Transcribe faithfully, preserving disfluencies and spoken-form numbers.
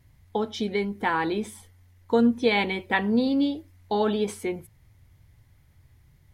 occidentalis contiene tannini, oli essenziali.